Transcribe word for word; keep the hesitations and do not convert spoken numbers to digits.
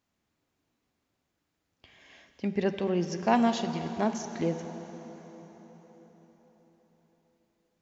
температура языка наша девятнадцать лет